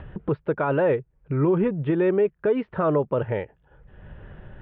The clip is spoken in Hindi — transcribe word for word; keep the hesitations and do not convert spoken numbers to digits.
पुस्तकालय लोहित जिले में कई स्थानों पर हैं।